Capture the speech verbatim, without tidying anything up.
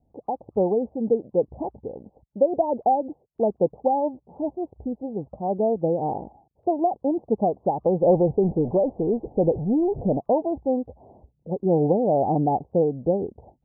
expiration date detectives. They bag eggs like the twelve precious pieces of cargo they are. So let Instacart shoppers overthink your groceries so that you can overthink what you'll wear on that third date.